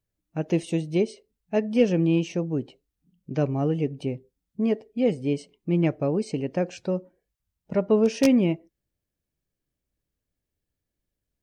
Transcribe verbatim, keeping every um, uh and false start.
А ты все здесь? А где же мне еще быть? Да мало ли где. Нет, я здесь. Меня повысили, так что... Про повышение...